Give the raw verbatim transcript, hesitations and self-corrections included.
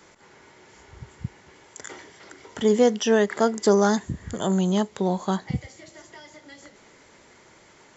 привет джой как дела у меня плохо